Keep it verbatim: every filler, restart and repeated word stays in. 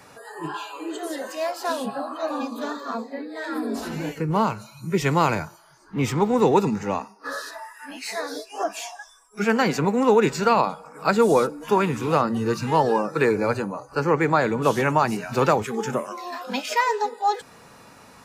助理今天上午工作没做好，被骂了。被骂了？被谁骂了呀？你什么工作我怎么知道？没事，过去。不是，那你什么工作我得知道啊！而且我作为你组长，你的情况我不得了解吗？再说了，被骂也轮不到别人骂你，走，带我去舞池找。没事，都过去。